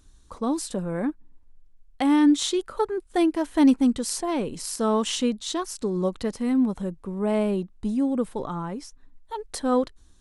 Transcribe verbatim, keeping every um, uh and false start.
close to her, and she couldn't think of anything to say, so she just looked at him with her great, beautiful eyes and told